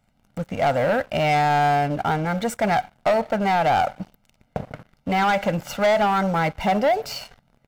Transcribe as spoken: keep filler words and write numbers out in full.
with the other, and, and I'm just going to open that up. Now I can thread on my pendant,